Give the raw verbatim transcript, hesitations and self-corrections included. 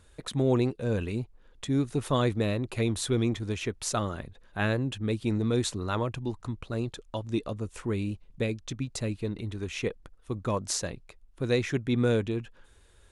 Next morning early, two of the five men came swimming to the ship's side, and, making the most lamentable complaint of the other three, begged to be taken into the ship, for God's sake, for they should be murdered,